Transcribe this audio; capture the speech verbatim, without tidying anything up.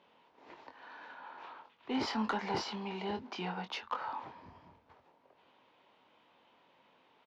песенка для семи лет девочек.